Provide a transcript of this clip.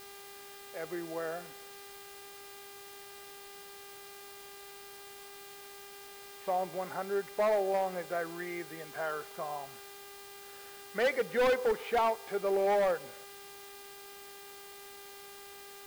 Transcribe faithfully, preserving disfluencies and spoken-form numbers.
everywhere. Psalms one hundred, follow along as I read the entire psalm. Make a joyful shout to the Lord.